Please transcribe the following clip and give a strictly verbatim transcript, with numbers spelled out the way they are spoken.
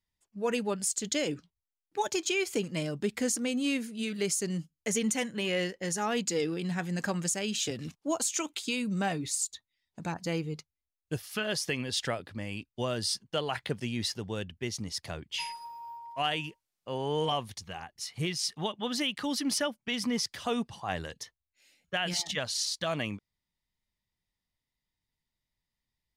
what he wants to do. What did you think, Neil? Because, I mean, you you listen as intently as, as I do in having the conversation. What struck you most about David? The first thing that struck me was the lack of the use of the word business coach. I loved that. His, what, what was it? He calls himself business co-pilot. That's yeah. just stunning.